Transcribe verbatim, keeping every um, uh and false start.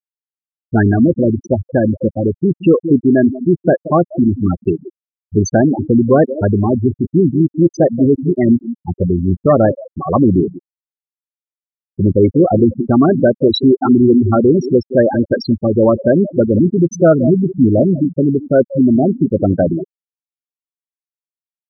Nah, nama telah disahkan kepada pucuk pimpinan pusat parti masing-masing. Keputusan akan dibuat pada majlis tertinggi pusat D H B N atau mesyuarat malam ini. Sementara itu, Ahli Utama Datuk Seri Amri Harun selesai angkat sumpah jawatan sebagai Menteri Besar Negeri Sembilan di Balai Besar Kemenangan petang tadi.